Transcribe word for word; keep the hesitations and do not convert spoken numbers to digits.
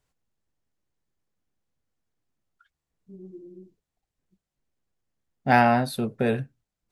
Ah, súper.